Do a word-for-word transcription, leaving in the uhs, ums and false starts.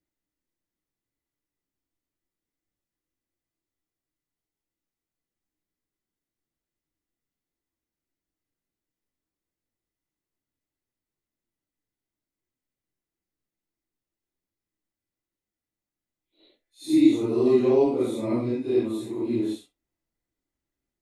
Sí, sobre todo yo personalmente no sé qué opinas.